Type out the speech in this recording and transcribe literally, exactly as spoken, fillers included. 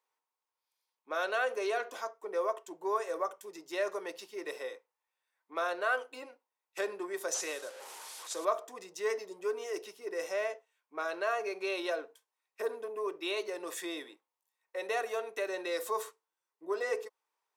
mananga yaltu hakkunde waktu goo e waktuji jeegom e kikiɗe he manan ɗin hendu wifa seeɗa so waktuji jeeɗiɗi joni e kikiɗe he manange nge yaltu hendu ndu deeƴa no feewi e nder yontere nde fof nguleki